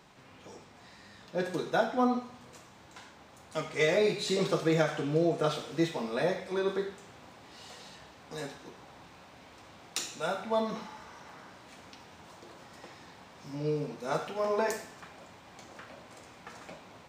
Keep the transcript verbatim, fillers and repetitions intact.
So let's put that one. Okay, it seems that we have to move that, this one leg a little bit. Let's put that one. Move that one leg.